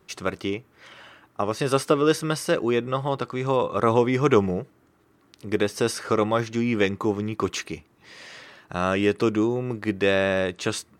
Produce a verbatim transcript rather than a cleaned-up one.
čtvrti. A vlastně zastavili jsme se u jednoho takového rohového domu, kde se shromažďují venkovní kočky. Je to dům, kde čas,